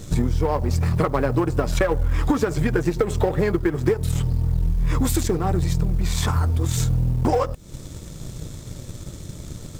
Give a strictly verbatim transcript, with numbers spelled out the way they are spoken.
E os jovens trabalhadores da Shell, cujas vidas estão escorrendo pelos dedos. Os funcionários estão bichados, podres.